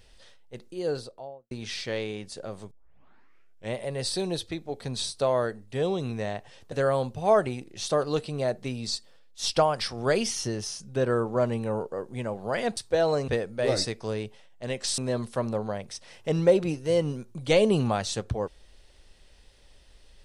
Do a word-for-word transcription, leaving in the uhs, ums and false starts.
It is all these shades of, and as soon as people can start doing that, their own party, start looking at these staunch racists that are running, a, you know, ramp spelling it basically, right. and excluding them from the ranks, and maybe then gaining my support.